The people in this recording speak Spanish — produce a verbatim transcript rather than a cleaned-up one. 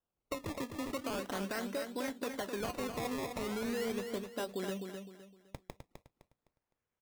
Para el cantante, un espectacular retorno al mundo del espectáculo.